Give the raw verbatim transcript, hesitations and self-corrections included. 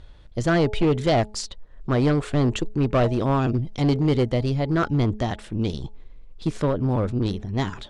As I appeared vexed, my young friend took me by the arm and admitted that he had not meant that for me. He thought more of me than that.